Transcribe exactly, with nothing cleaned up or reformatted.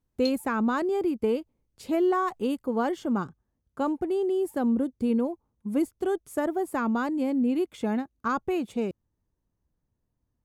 તે સામાન્ય રીતે છેલ્લા એક વર્ષમાં કંપનીની સમૃદ્ધિનું વિસ્તૃત સર્વસામાન્ય નિરીક્ષણ આપે છે.